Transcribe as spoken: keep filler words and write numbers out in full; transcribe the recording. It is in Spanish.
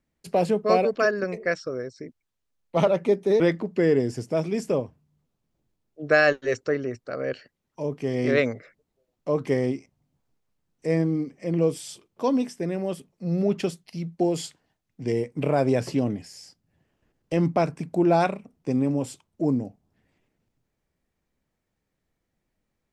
espacio Puedo para que, ocuparlo en caso de sí. para que te recuperes. ¿Estás listo? Dale, estoy lista. A ver, Ok, que venga. ok. En, en los cómics tenemos muchos tipos de radiaciones. En particular, tenemos uno.